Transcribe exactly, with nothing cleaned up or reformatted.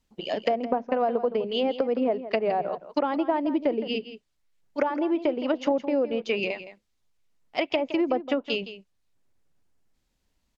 दैनिक भास्कर वालों को देनी है तो मेरी हेल्प कर यार। पुरानी कहानी भी चलेगी, पुरानी भी चलेगी, बस छोटी होनी चाहिए। अरे कैसी भी बच्चों की